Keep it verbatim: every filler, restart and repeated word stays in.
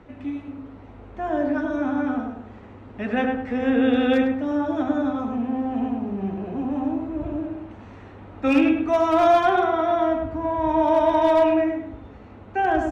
की तरह रखता हूँ तुमको